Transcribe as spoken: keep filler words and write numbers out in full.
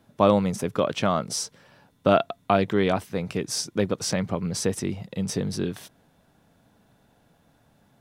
by all means they've got a chance. But I agree, I think it's they've got the same problem as City in terms of